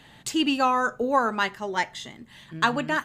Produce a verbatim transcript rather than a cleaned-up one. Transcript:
T B R or my collection. Mm-hmm. I would not